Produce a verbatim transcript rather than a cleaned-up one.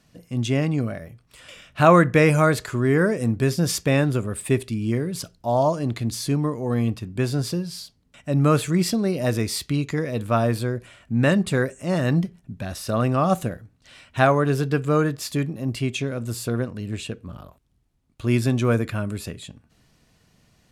in January. Howard Behar's career in business spans over fifty years, all in consumer-oriented businesses, and most recently as a speaker, advisor, mentor, and best-selling author. Howard is a devoted student and teacher of the servant leadership model. Please enjoy the conversation.